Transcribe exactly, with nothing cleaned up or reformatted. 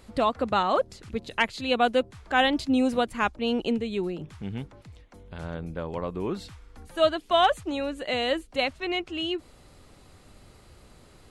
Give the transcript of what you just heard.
talk about, which actually about the current news, what's happening in the U A E. Mm-hmm. And uh, what are those? So the first news is definitely